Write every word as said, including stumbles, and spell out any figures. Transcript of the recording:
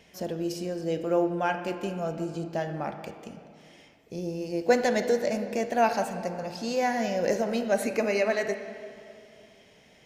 servicios de growth marketing o digital marketing. Y cuéntame, ¿tú en qué trabajas? ¿En tecnología? Es domingo, así que me llama la atención.